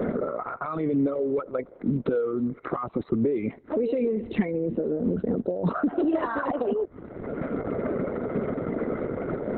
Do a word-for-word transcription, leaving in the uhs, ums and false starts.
I don't even know what like the process would be. We should use Chinese as an example. Yeah, I think